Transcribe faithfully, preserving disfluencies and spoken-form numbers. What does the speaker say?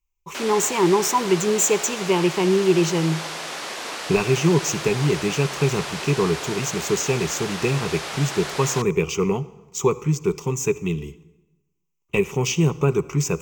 pour financer un ensemble d'initiatives vers les familles et les jeunes. La région Occitanie est déjà très impliquée dans le tourisme social et solidaire avec plus de trois cents hébergements, soit plus de trente-sept mille lits. Elle franchit un pas de plus à